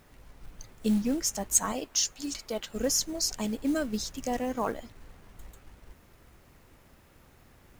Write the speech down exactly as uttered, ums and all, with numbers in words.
In jüngster Zeit spielt der Tourismus eine immer wichtigere Rolle.